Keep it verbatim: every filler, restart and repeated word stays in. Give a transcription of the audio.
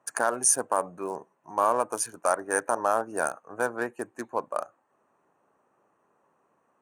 Σκάλισε παντού, μα όλα τα συρτάρια ήταν άδεια, δε βρήκε τίποτα.